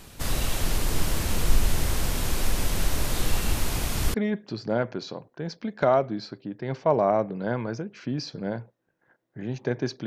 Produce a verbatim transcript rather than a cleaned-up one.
Criptos, né, pessoal? Tenho explicado isso aqui, tenho falado, né? Mas é difícil, né? A gente tenta explicar.